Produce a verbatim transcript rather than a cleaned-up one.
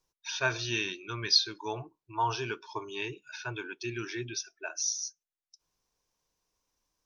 Favier, nommé second, mangeait le premier, afin de le déloger de sa place.